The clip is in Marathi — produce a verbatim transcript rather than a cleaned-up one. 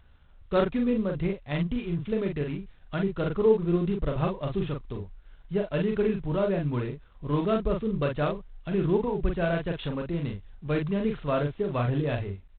कर्क्युमिनमध्ये अँटी इन्फ्लेमेटरी आणि कर्करोग विरोधी प्रभाव असू शकतो. या अलीकडील पुराव्यांमुळे रोगांपासून बचाव आणि रोगउपचाराच्या क्षमतेने वैज्ञानिक स्वारस्य वाढले आहे.